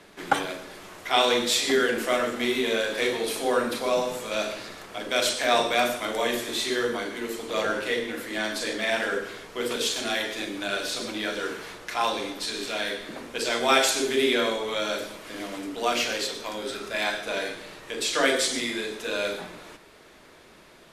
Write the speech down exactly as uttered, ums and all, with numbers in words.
Uh, colleagues here in front of me, uh, tables four and twelve, uh, my best pal Beth, my wife is here, my beautiful daughter Kate and her fiance Matt are with us tonight, and uh, so many other colleagues. As I, as I watch the video, uh, you know, and blush, I suppose, at that, uh, it strikes me that uh,